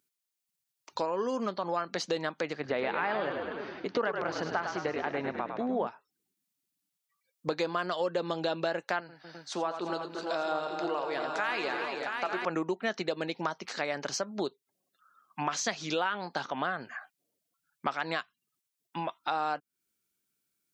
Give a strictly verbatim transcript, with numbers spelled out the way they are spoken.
Kalau lu nonton One Piece dan nyampe ke Jaya Island, itu representasi dari adanya Papua. Bagaimana Oda menggambarkan suatu neg- uh, pulau yang kaya, tapi penduduknya tidak menikmati kekayaan tersebut. Emasnya hilang entah kemana. Makanya uh,